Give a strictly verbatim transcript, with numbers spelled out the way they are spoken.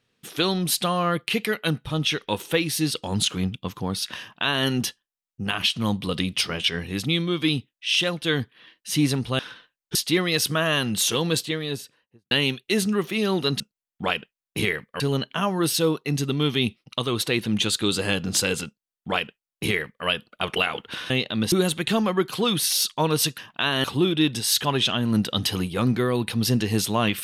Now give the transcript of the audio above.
film star, kicker and puncher of faces on screen, of course, and national bloody treasure. His new movie, Shelter, sees him play mysterious man, so mysterious his name isn't revealed until right here, until an hour or so into the movie, although Statham just goes ahead and says it right here, right out loud. Who has become a recluse on a secluded Scottish island until a young girl comes into his life